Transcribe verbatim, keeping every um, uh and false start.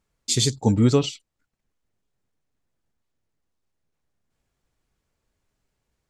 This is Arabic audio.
شاشة كمبيوتر.